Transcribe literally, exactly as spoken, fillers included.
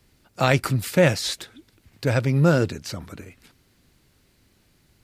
I confessed to having murdered somebody.